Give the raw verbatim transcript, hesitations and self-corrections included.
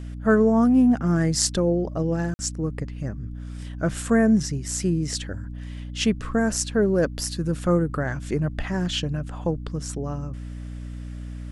Her longing eyes stole a last look at him. A frenzy seized her. She pressed her lips to the photograph in a passion of hopeless love.